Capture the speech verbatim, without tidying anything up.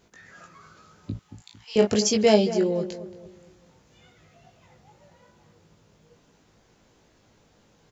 Я про тебя, идиот.